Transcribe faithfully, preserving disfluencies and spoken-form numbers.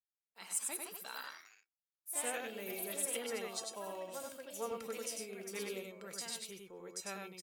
S hope for that. Certainly, this image of one point two million British people returning